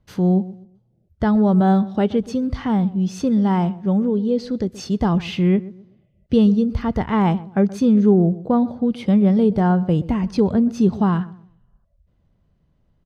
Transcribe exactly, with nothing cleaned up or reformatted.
夫，当我们怀着惊叹与信赖融入耶稣的祈祷时，便因他的爱而进入关乎全人类的伟大救恩计划。